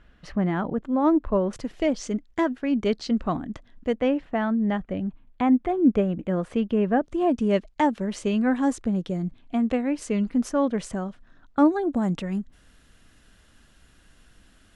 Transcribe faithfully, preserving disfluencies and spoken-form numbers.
went out with long poles to fish in every ditch and pond, but they found nothing. And then Dame Ilse gave up the idea of ever seeing her husband again, and very soon consoled herself, only wondering